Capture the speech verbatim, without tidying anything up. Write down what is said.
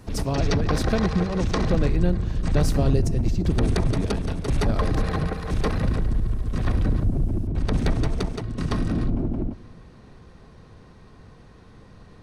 Zwar, das kann ich mir auch noch gut daran erinnern, das war letztendlich die Drohung, die eine. Ja, also.